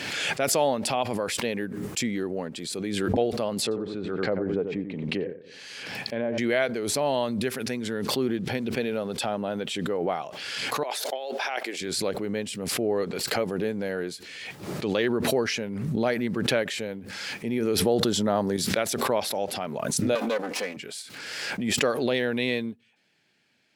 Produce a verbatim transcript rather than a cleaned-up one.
That's all on top of our standard two-year warranty. So these are bolt-on services or coverage that you can get. And as you add those on, different things are included depending on the timeline that you go out. Across all packages, like we mentioned before, that's covered in there is the labor portion, lightning protection, any of those voltage anomalies, that's across all timelines. And that never changes. You start layering in